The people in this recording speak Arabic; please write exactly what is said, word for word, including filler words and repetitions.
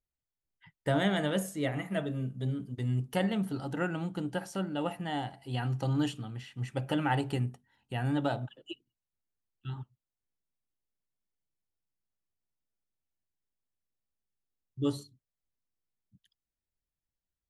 تمام. انا بس يعني احنا بن بن بنتكلم في الاضرار اللي ممكن تحصل لو احنا يعني طنشنا، مش مش بتكلم عليك انت. يعني انا بقى آه. بص